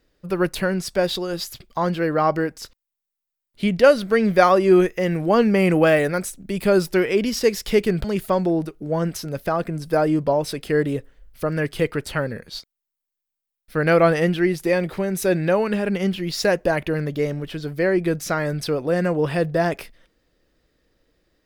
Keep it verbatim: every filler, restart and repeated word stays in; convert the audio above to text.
the return specialist, Andre Roberts, he does bring value in one main way, and that's because their eighty-six kick and only fumbled once, and the Falcons value ball security from their kick returners. For a note on injuries, Dan Quinn said no one had an injury setback during the game, which was a very good sign, so Atlanta will head back